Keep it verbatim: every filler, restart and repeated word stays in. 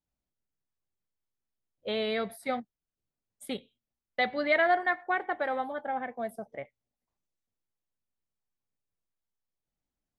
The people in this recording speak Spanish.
Eh, opción, sí. Te pudiera dar una cuarta, pero vamos a trabajar con esos tres.